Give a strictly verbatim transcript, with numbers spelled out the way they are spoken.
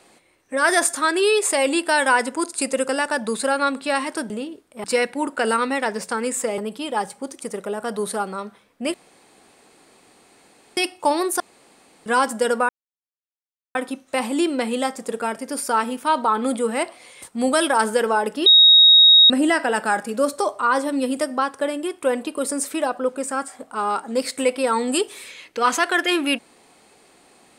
राजस्थानी शैली का राजपूत चित्रकला का दूसरा नाम क्या है? तो जयपुर कलाम है राजस्थानी शैली की राजपूत चित्रकला का दूसरा नाम। नेक्स्ट, कौन सा राज दरबार की पहली महिला चित्रकार थी? तो साहिफा बानो जो है मुगल राज दरबार की महिला कलाकार थी। दोस्तों आज हम यहीं तक बात करेंगे, ट्वेंटी क्वेश्चंस फिर आप लोग के साथ नेक्स्ट लेके आऊँगी। तो आशा करते हैं वीडियो